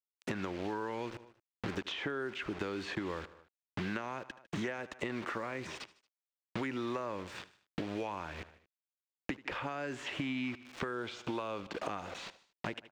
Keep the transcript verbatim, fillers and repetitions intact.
in the world, with the church, with those who are not yet in Christ. We love. Why? Because he first loved us. Like,